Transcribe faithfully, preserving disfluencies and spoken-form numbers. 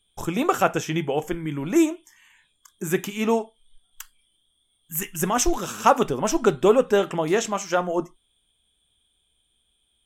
אוכלים אחד את השני באופן מילולי, זה כאילו, זה, זה משהו רחב יותר, זה משהו גדול יותר, כלומר יש משהו שהיה מאוד